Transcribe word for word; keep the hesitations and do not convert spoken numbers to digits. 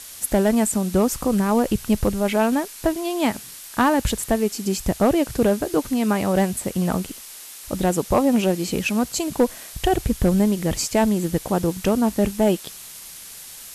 Ustalenia są doskonałe i niepodważalne? Pewnie nie, ale przedstawię Ci dziś teorie, które według mnie mają ręce i nogi. Od razu powiem, że w dzisiejszym odcinku czerpię pełnymi garściami z wykładów Johna Verweeky.